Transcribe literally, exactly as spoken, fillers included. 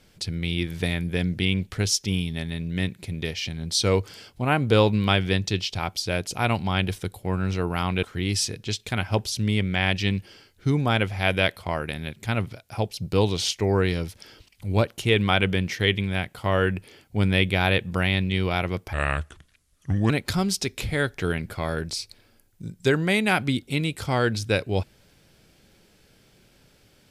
to me than them being pristine and in mint condition. And so when I'm building my vintage top sets, I don't mind if the corners are rounded crease. It just kind of helps me imagine who might have had that card, and it kind of helps build a story of what kid might have been trading that card when they got it brand new out of a pack. When it comes to character in cards, there may not be any cards that will